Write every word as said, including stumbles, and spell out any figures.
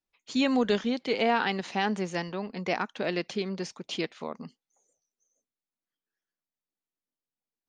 Hier moderierte er eine Fernsehsendung, in der aktuelle Themen diskutiert wurden.